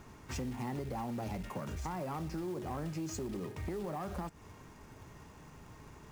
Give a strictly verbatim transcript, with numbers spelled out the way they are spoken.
handed down by headquarters. Hi, I'm Drew with R and G Subaru. Here what our customers